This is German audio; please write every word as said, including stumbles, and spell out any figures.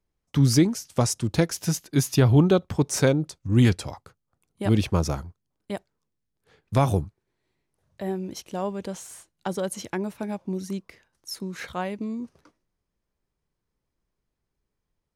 du singst, was du textest, ist ja hundert Prozent Real Talk, ja. würde ich mal sagen. Ja. Warum? Ähm, ich glaube, dass, also als ich angefangen habe, Musik zu schreiben,